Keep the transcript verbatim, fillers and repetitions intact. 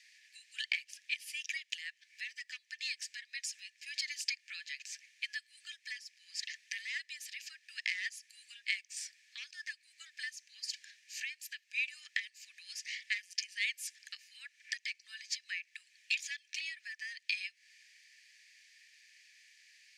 Google X, a secret lab where the company experiments with futuristic projects. In the Google Plus post, the lab is referred to as Google X. Although the Google Plus post frames the video and photos as designs of what the technology might do, it's unclear whether a